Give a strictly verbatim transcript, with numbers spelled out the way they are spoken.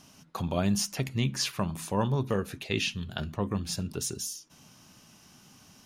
Combines techniques from formal verification and program synthesis.